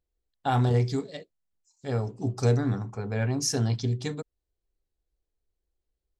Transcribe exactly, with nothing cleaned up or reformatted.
Ah, mas é que o, é, é, o o Kleber, mano, o Kleber era insano, é que ele quebrou.